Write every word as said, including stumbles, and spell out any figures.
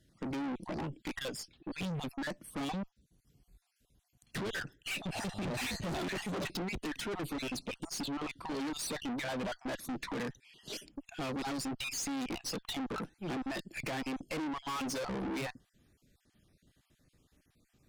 for being recorded because we have met from Twitter. I like to meet their Twitter friends, but this is really cool. You're the second guy that I've met from Twitter. Uh, when I was in D C in September, I met a guy named Eddie Romanzo. We had